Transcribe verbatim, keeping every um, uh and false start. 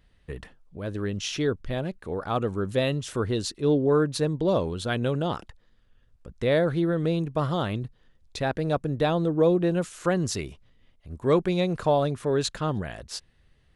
Whether in sheer panic or out of revenge for his ill words and blows, I know not. But there he remained behind, tapping up and down the road in a frenzy, and groping and calling for his comrades.